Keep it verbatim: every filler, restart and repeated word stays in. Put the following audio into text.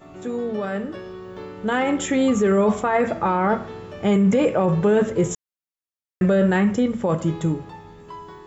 two one nine three zero five R and date of birth is September nineteen forty-two.